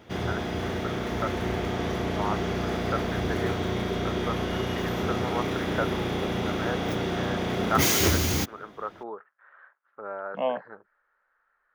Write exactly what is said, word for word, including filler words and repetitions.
الامبراطور ف اه